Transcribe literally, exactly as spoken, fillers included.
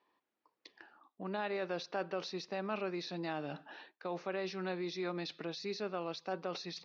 Una àrea d'estat del sistema redissenyada, que ofereix una visió més precisa de l'estat del sistema.